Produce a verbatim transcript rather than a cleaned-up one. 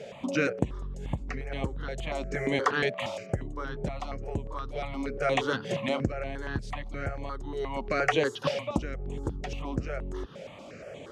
Джет. Меня укачает и мехает. Живу по этажам, в полуподвальном этаже. Небо роняет снег, но я могу его поджечь. Джет, ушел джет.